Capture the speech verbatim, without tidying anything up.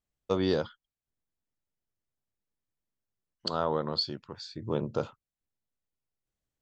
Todavía. Ah, bueno, sí, pues sí cuenta.